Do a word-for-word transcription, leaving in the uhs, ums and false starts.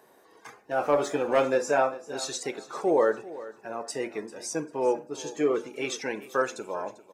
Now if I was going to run this out, let's just take a chord, and I'll take a simple, let's just do it with the A string first of all.